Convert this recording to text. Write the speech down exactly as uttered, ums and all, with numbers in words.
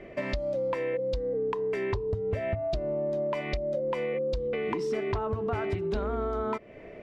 Isso é Pablo Batidão.